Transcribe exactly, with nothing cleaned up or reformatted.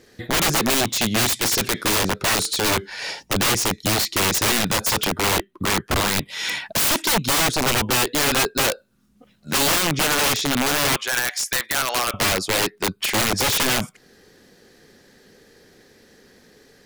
what does it mean to you specifically as opposed to the basic use case? I think that's such a great, great point. Shifting gears a little bit, you know, the, the the young generation, the millennial Gen X, they've got a lot of buzz, right? The transition of